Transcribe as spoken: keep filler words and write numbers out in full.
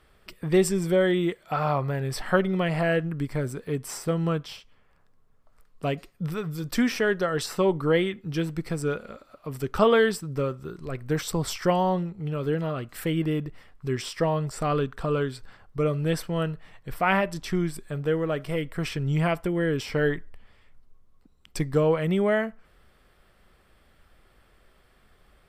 this is very, oh man, it's hurting my head because it's so much, like the, the two shirts are so great just because of, of the colors, the, the like they're so strong, you know, they're not like faded, they're strong, solid colors. But on this one, if I had to choose and they were like, hey, Christian, you have to wear a shirt to go anywhere,